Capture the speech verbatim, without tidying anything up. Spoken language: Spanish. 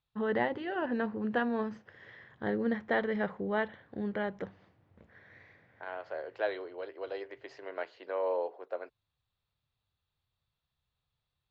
Horario, nos juntamos algunas tardes a jugar un rato. Ah, o sea, claro, igual, igual ahí es difícil, me imagino, justamente